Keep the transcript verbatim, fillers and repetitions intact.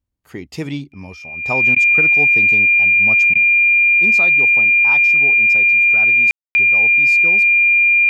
creativity, emotional intelligence, critical thinking, and much more. Inside, you'll find actionable insights and strategies to develop these skills,